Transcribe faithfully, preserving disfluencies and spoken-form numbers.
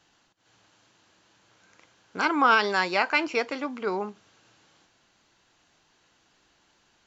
нормально я конфеты люблю